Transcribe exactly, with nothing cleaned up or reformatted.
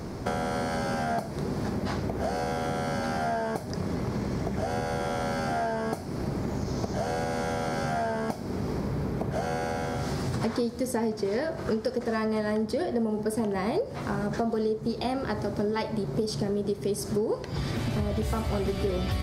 Okey, itu sahaja untuk keterangan lanjut dan nombor pesanan. Uh, Puan boleh P M ataupun like di page kami di Facebook uh, di Pump on the Go.